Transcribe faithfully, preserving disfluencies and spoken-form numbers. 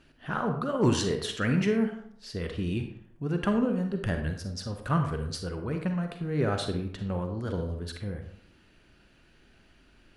"How goes it, stranger?" said he, with a tone of independence and self-confidence that awakened my curiosity to know a little of his character.